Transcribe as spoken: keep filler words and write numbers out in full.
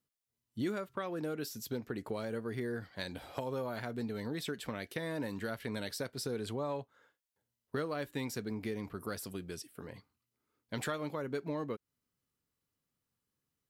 You have probably noticed it's been pretty quiet over here, and although I have been doing research when I can and drafting the next episode as well, real life things have been getting progressively busy for me. I'm traveling quite a bit more, but